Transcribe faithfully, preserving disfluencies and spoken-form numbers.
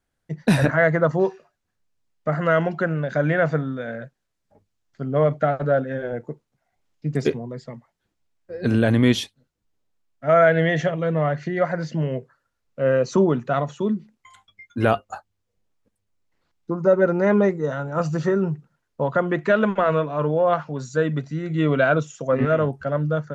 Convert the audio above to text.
يعني حاجه كده فوق. فاحنا ممكن نخلينا في ال- في اللي هو بتاع ده ال- نسيت اسمه، الله يسامحك. الانيميشن. اه انيميشن، الله ينور عليك. في واحد اسمه آه، سول، تعرف سول؟ لا. سول ده برنامج، يعني قصدي فيلم. هو كان بيتكلم عن الارواح وازاي بتيجي والعيال الصغيره مم. والكلام ده.